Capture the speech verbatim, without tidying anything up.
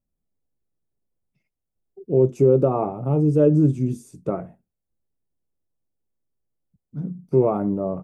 我觉得啊，它是在日据时代，不然呢？